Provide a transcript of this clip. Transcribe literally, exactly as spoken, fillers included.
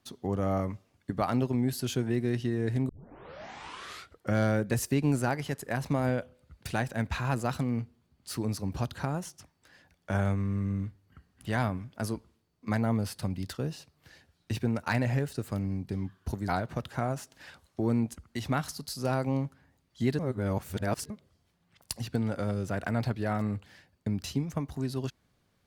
oder über andere mystische Wege hier hingekommen. Äh, deswegen sage ich jetzt erstmal vielleicht ein paar Sachen zu unserem Podcast. Ähm, ja, also mein Name ist Tom Dietrich. Ich bin eine Hälfte von dem Provisal-Podcast und ich mache sozusagen jede Folge auch für Herbst. Ich bin äh, seit anderthalb Jahren im Team vom Provisorisch